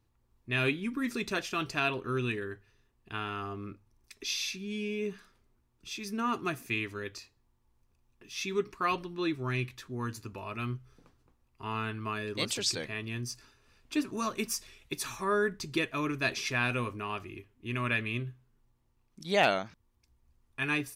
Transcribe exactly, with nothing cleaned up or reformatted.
Now, you briefly touched on Tattle earlier. Um, she, she's not my favorite. She would probably rank towards the bottom on my list of companions. Just, well, it's it's hard to get out of that shadow of Na'vi. You know what I mean? Yeah. And I